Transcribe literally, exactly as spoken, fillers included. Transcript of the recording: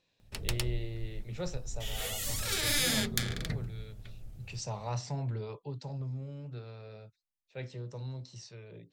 Et mais tu vois, ça ça m'a ça m'a choqué un peu, du coup, le que ça rassemble autant de monde, heu, tu vois, qu'il y ait autant de monde qui se